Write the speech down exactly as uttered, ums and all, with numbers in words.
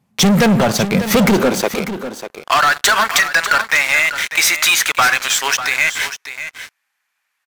چنتن کر سکیں، فکر کر سکیں. اور جب ہم چنتن کرتے ہیں، کسی چیز کے بارے میں سوچتے ہیں